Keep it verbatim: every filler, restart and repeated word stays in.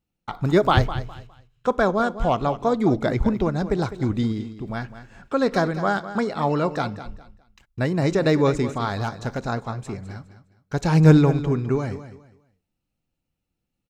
มันเยอะไปก็แปลว่าพอร์ตเราก็อยู่กับไอ้หุ้นตัวนั้นเป็นหลักอยู่ดีถูกไหมก็เลยกลายเป็นว่าไม่เอาแล้วกันไหนๆจะ diversify แล้วจะกระจายความเสี่ยงแล้วกระจายเงินลงทุนด้วย